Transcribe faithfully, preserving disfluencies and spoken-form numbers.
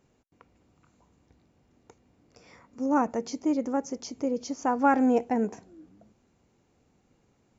влад а четыре двадцать четыре часа в армии and